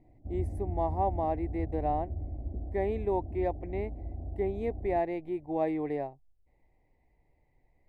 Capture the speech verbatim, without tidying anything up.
इस महामारी दे दौरान केईं लोकें अपने केइयें प्यारें गी गोआई ओड़ेआ।